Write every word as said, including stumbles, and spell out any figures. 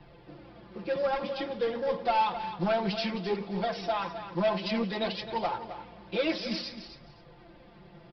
Porque não é o estilo dele montar, não é o estilo dele conversar, não é o estilo dele articular. Esses